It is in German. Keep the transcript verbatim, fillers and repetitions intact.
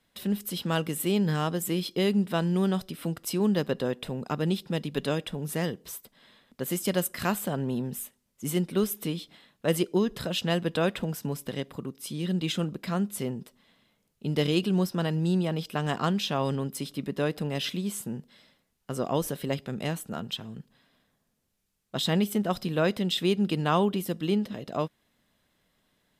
fünfzig Mal gesehen habe, sehe ich irgendwann nur noch die Funktion der Bedeutung, aber nicht mehr die Bedeutung selbst. Das ist ja das Krasse an Memes. Sie sind lustig, weil sie ultraschnell Bedeutungsmuster reproduzieren, die schon bekannt sind. In der Regel muss man ein Meme ja nicht lange anschauen und sich die Bedeutung erschließen, also außer vielleicht beim ersten Anschauen. Wahrscheinlich sind auch die Leute in Schweden genau dieser Blindheit auf.